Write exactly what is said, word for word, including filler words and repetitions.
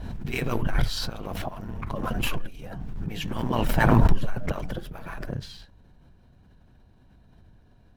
Ve a abeurar-se a la font com en solia, més no amb el ferm posat d'altres vegades.